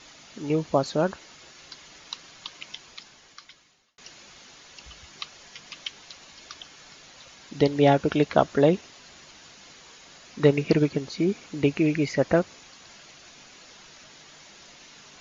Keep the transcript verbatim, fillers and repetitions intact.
new password. Then we have to click apply. Then here we can see DigiWiki setup.